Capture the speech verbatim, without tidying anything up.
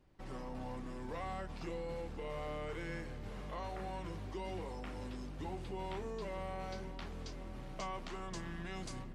I wanna rock your body. I wanna go, I wanna go for a ride. I've been a music